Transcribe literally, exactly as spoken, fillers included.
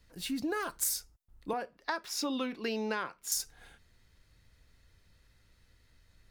She's nuts. Like, absolutely nuts.